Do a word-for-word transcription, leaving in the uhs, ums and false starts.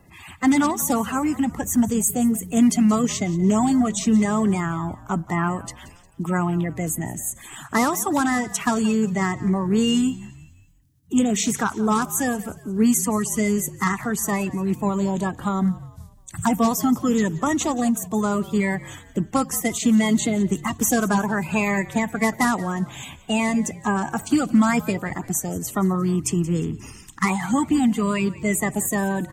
And then also, how are you going to put some of these things into motion, knowing what you know now about growing your business? I also want to tell you that Marie, you know, she's got lots of resources at her site, marie forleo dot com. I've also included a bunch of links below here, the books that she mentioned, the episode about her hair, can't forget that one, and uh, a few of my favorite episodes from Marie T V. I hope you enjoyed this episode.